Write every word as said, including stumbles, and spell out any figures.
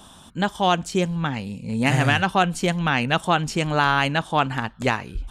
นครเชียงใหม่อย่างเงี้ยเห็นไหมนครเชียงใหม่นครเชียงรายนครหาดใหญ่